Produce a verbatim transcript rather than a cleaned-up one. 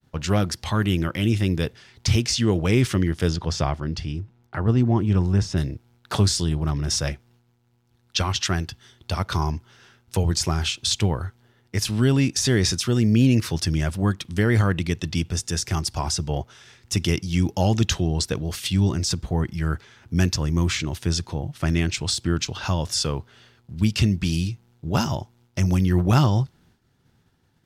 drugs, partying, or anything that takes you away from your physical sovereignty, I really want you to listen closely to what I'm going to say. joshtrent.com forward slash store. It's really serious. It's really meaningful to me. I've worked very hard to get the deepest discounts possible to get you all the tools that will fuel and support your mental, emotional, physical, financial, spiritual health so we can be well. And when you're well,